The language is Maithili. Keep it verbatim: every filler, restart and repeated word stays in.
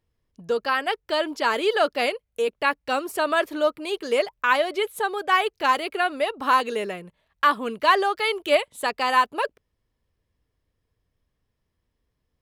दोकानक कर्मचारीलोकनि एकटा कम समर्थ लोकनिक लेल आयोजित सामुदायिक कार्यक्रममे भाग लेलनि आ हुनका लोकनिकेँ सकारात्मक प्रतिक्रिया देलनि।